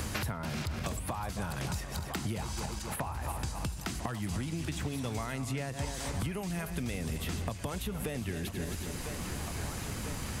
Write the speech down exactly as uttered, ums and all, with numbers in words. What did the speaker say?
time of five nines. Yeah, five. Are you reading between the lines yet? You don't have to manage a bunch of vendors